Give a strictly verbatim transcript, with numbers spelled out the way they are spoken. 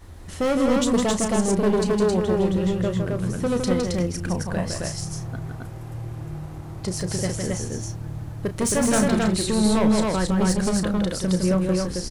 The favour which the Gascon nobility toward the English government facilitated these conquests to successors, but this amounted to extreme loss by the misconduct of some of the officers.